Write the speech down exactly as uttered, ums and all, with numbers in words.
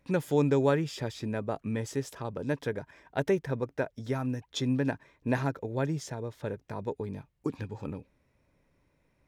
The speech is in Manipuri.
ꯐꯣꯟꯗ ꯋꯥꯔꯤ ꯁꯥꯁꯤꯟꯅꯕ, ꯃꯦꯁꯦꯖ ꯊꯥꯕ ꯅꯠꯇ꯭ꯔꯒ ꯑꯇꯩ ꯊꯕꯛꯇ ꯌꯥꯝꯅ ꯆꯤꯟꯕꯅ ꯅꯍꯥꯛ ꯋꯥꯔꯤ ꯁꯥꯕ ꯐꯔꯛ ꯇꯥꯕ ꯑꯣꯏꯅ ꯎꯠꯅꯕ ꯍꯣꯠꯅꯧ꯫